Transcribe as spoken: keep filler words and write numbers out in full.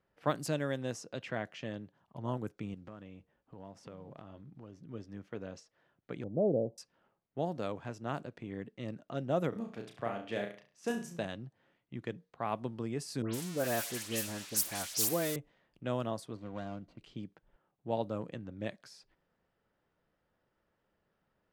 front and center in this attraction, along with Bean Bunny, who also um, was was new for this. But you'll notice Waldo has not appeared in another Muppets project since then. You could probably assume that after Jim Henson passed away, no one else was around to keep Waldo in the mix.